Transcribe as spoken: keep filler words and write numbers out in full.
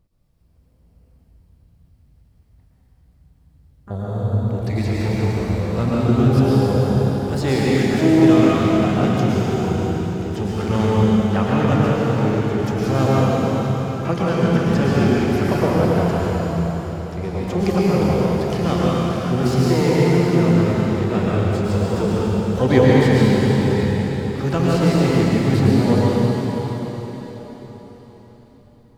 어, 뭐 되게 잘 보고 나는 보면서 사실 미국이랑 나는 좀, 좀 그런 야망 같은 거를 조사하고 확인하는 경찰들이 생각보다 많이 나잖아요. 되게 막 총기사건도 특히나 그 시대에 나는 진짜 좀 겁이 없었어요. 그 당시에 미국에서